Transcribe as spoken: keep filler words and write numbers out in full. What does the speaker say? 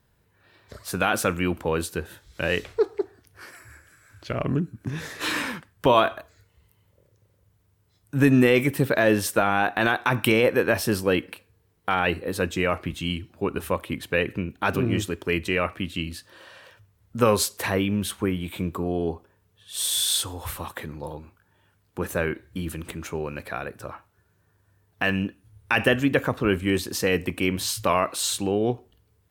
So that's a real positive, right? Charming. But the negative is that, and I, I get that this is like, aye, it's a J R P G. What the fuck are you expecting? I don't mm. usually play J R P Gs. There's times where you can go so fucking long without even controlling the character. And I did read a couple of reviews that said the game starts slow